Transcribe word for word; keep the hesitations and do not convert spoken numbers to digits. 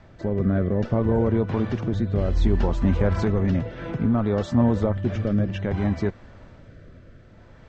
Slobodna Evropa govori o političkoj situaciji u Bosni i Hercegovini. Ima li osnovu zaključka američke agencije